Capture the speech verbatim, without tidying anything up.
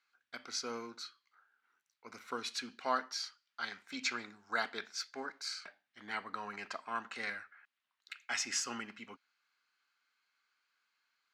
episodes, or the first two parts, I am featuring Rapid Sports, and now we're going into arm care. I see so many people